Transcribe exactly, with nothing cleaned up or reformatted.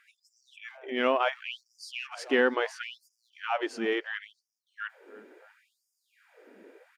You know, I scare myself. Obviously, Adrian.